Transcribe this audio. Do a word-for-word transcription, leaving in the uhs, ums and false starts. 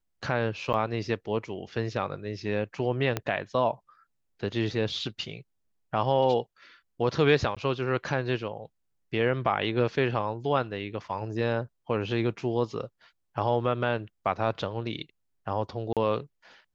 看刷那些博主分享的那些桌面改造的这些视频，然后我特别享受就是看这种别人把一个非常乱的一个房间或者是一个桌子，然后慢慢把它整理，然后通过